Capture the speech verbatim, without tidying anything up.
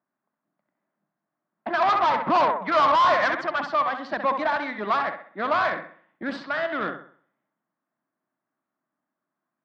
And I was like, bro, you're a liar. Every time I saw him, I just said, bro, get out of here. You're a liar. You're a liar. You're a slanderer.